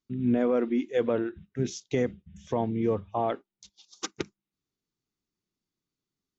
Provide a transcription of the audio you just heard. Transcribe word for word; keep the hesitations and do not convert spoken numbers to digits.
never be able to escape from your heart.